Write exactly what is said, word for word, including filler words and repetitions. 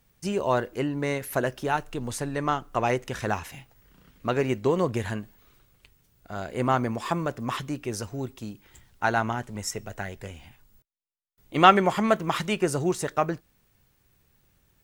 اور علم فلکیات کے مسلمہ قواعد کے خلاف ہیں، مگر یہ دونوں گرہن امام محمد مہدی کے ظہور کی علامات میں سے بتائے گئے ہیں۔ امام محمد مہدی کے ظہور سے قبل